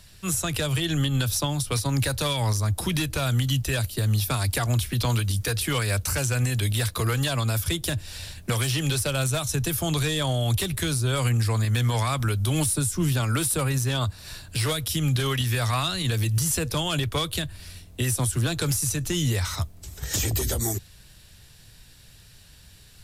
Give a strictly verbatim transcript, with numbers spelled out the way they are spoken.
vingt-cinq avril mille neuf cent soixante-quatorze, un coup d'État militaire qui a mis fin à quarante-huit ans de dictature et à treize années de guerre coloniale en Afrique. Le régime de Salazar s'est effondré en quelques heures, une journée mémorable dont se souvient le Ceriséen Joaquim de Oliveira. Il avait dix-sept ans à l'époque et il s'en souvient comme si c'était hier. J'étais à mon...